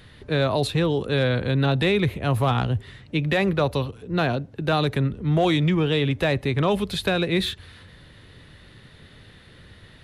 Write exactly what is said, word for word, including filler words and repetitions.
uh, als heel uh, nadelig ervaren. Ik denk dat er nou ja, dadelijk een mooie nieuwe realiteit tegenover te stellen is.